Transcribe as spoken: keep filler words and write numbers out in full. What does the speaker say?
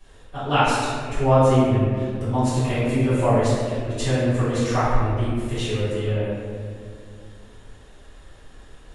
At last, towards evening, the monster came through the forest, returning from his trap in a deep fissure of the earth.